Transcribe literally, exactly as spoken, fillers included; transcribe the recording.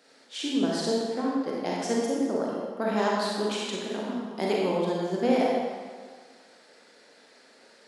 She must have dropped it accidentally. Perhaps when she took it on, and it rolled under the bed.